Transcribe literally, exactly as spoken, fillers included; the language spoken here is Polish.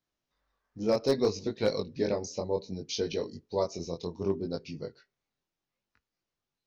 "Dlatego zwykle odbieram samotny przedział i płacę za to gruby napiwek."